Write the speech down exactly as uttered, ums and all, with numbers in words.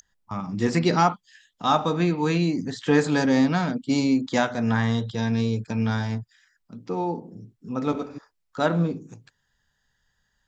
हाँ, जैसे कि आप आप अभी वही स्ट्रेस ले रहे हैं ना कि क्या करना है क्या नहीं करना है। तो मतलब कर्म